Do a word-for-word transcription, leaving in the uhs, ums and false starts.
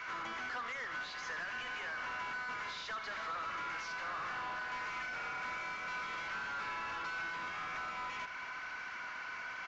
Come in, she said, I'll give you shelter from the storm.